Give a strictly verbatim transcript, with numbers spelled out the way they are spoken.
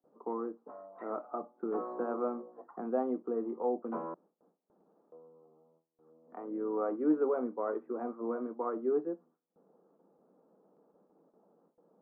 chords uh, up to a seven, and then you play the open, and you uh, use the whammy bar. If you have a whammy bar, use it.